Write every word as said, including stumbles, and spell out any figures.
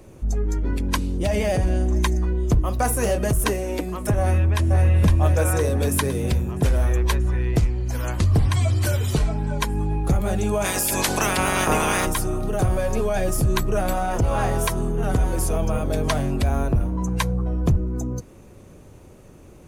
Yeah, yeah. I'm passing a blessing. I'm passing a blessing. Come anywhere, Supra. Come anywhere, Supra. Come anywhere, Supra.